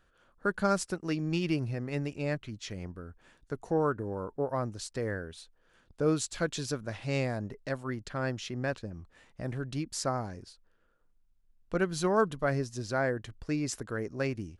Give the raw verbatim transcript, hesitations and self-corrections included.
her constantly meeting him in the antechamber, the corridor, or on the stairs, those touches of the hand every time she met him, and her deep sighs. But absorbed by his desire to please the great lady,